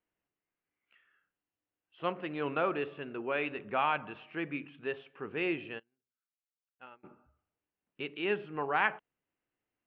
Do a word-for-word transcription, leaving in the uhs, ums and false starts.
Something you'll notice in the way that God distributes this provision, um, it is miraculous.